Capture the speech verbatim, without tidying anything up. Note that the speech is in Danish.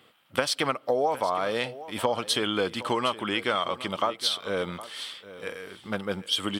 Hvad skal man overveje i forhold til de kunder, kollegaer og generelt, øh, man, man selvfølgelig